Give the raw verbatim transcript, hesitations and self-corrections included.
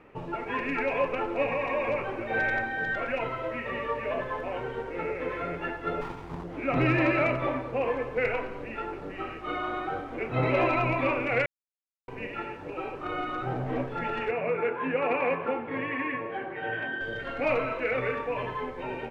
La mia conforte affidi nel trono lei la figlia le fia convinti spargere il vostro